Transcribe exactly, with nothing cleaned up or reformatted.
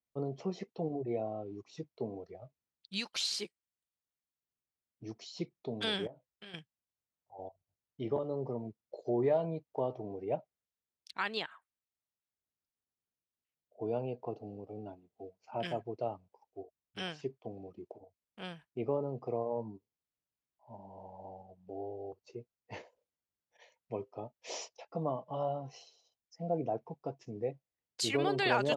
너는 초식 동물이야? 육식 동물이야? 육식. 육식 응, 동물이야? 응. 어, 이거는 그럼 고양이과 동물이야? 아니야. 고양이과 동물은 아니고, 응, 사자보다 안 크고, 응, 육식 동물이고, 응. 이거는 그럼, 어, 뭐지? 뭘까? 잠깐만, 아, 씨, 생각이 날 것 같은데? 이거는 질문들 아주 그러면,